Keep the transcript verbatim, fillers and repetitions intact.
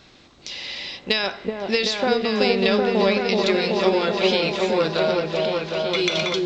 Now, there's probably no point in doing O R P for the